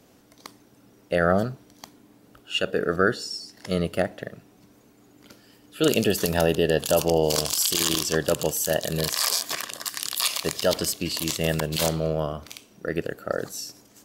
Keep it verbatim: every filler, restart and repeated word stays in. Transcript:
Aron, Shuppet reverse, and a Cacturn. It's really interesting how they did a double series or double set in this, the Delta species and the normal uh, regular cards.